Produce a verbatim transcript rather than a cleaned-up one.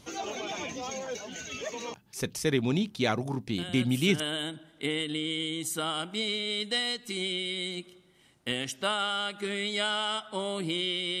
Cette cérémonie qui a regroupé des milliers